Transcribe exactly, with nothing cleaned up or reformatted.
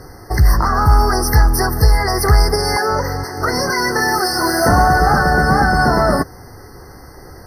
Always felt so fearless with you. Remember